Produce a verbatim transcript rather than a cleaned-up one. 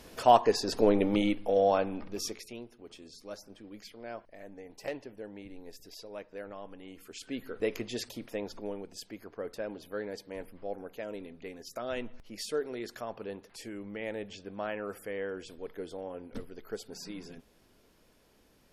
caucus is going to meet on the sixteenth, which is less than two weeks from now, and the intent of their meeting is to select their nominee for Speaker. They could just keep things going with the Speaker pro tem, who's a very nice man from Baltimore County named Dana Stein. He certainly is competent to manage the minor affairs of what goes on over the Christmas season.